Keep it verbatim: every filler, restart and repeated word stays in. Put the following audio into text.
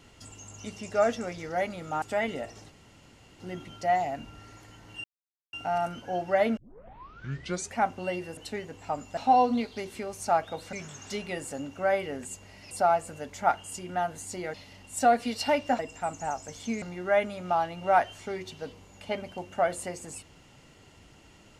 if you go to a uranium mine, Australia, Olympic Dam, um, or Rain, you just can't believe it to the pump. The whole nuclear fuel cycle for diggers and graders, size of the trucks, the amount of C O two. So if you take the pump out, the huge uranium mining right through to the chemical processes,